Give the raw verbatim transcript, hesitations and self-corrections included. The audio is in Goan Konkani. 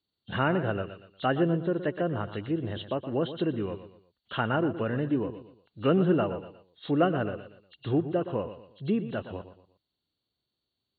न्हाण घालप, ताजे नंतर तेका न्हातकीर न्हेसपाक वस्त्र दिवप, खानार उपरणे दिवप, गंध लावप, फुलां घालप, धूप दाखोवप, दीप दाखोवप.